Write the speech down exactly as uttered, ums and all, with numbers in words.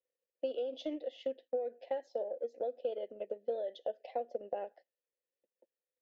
The ancient Schuttburgh Castle is located near the village of Kautenbach.